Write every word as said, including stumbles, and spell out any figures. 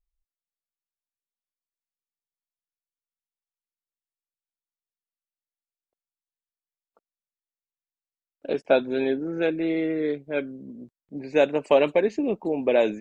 Os Estados Unidos, ele é, de certa forma, parecido com o Brasil.